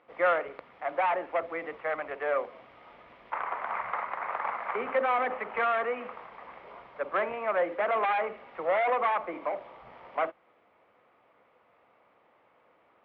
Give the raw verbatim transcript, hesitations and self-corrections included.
security, and that is what we're determined to do. Economic security, the bringing of a better life to all of our people,